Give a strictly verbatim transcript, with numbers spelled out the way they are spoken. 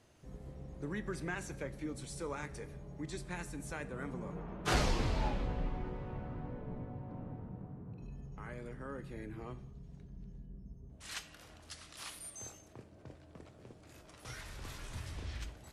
The Reaper's Mass Effect fields are still active. We just passed inside their envelope. Eye of the Hurricane, huh?